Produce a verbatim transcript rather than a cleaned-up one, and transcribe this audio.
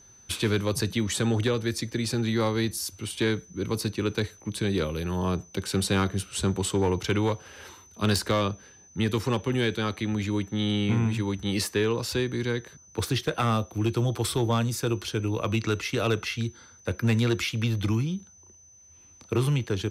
Prostě ve dvaceti už jsem mohl dělat věci, které jsem dříve víc prostě ve dvaceti letech kluci nedělali, no a tak jsem se nějakým způsobem posouval dopředu a, a dneska mě to furt naplňuje, je to nějaký můj životní, hmm. životní styl asi, bych řekl. Poslyšte, a kvůli tomu posouvání se dopředu a být lepší a lepší, tak není lepší být druhý? Rozumíte, že